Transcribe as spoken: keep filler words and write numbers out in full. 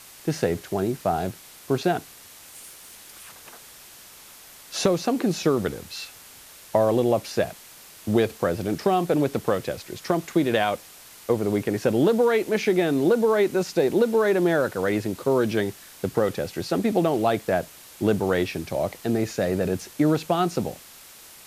to save twenty-five percent. So some conservatives are a little upset with President Trump and with the protesters. Trump tweeted out over the weekend, he said, liberate Michigan, liberate this state, liberate America, right? He's encouraging the protesters. Some people don't like that liberation talk, and they say that it's irresponsible.